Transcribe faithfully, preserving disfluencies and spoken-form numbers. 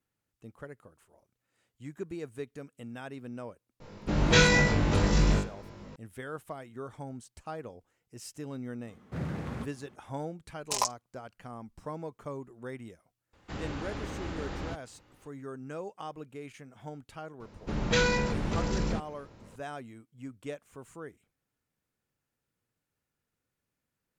than credit card fraud. You could be a victim and not even know it. And verify your home's title is still in your name. Visit home title lock dot com, promo code radio. Then register your address for your no-obligation home title report. A one hundred dollars value you get for free.